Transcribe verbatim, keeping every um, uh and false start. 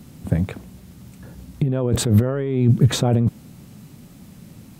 think. You know, it's a very exciting